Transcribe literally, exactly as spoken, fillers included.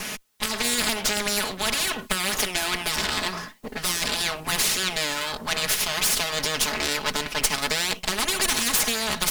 Abby and Jamie, what do you both know now that you wish you knew when you first started your journey with infertility? And then I'm going to ask you the